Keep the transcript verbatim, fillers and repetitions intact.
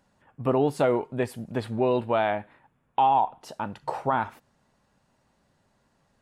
but also this this world where art and craft